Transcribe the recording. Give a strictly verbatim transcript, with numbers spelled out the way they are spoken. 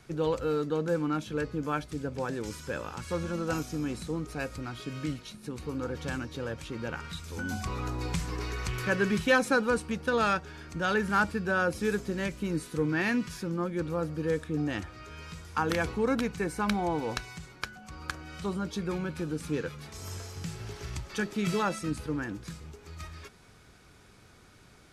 dodajemo našoj letnjoj bašti da bolje uspeva. A s obzirom da danas ima i sunca, eto, naše biljčice, uslovno rečeno, će lepše i da rastu. Kada bih ja sad vas pitala da li znate da svirate neki instrument, mnogi od vas bi rekli ne. Ali ako uradite samo ovo, to znači da umete da svirate. Čak i glas instrument.